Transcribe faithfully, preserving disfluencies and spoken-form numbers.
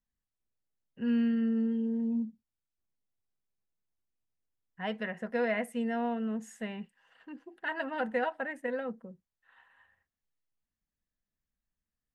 Mm, ay, pero eso que voy a decir no, no sé. A lo mejor te va a parecer loco.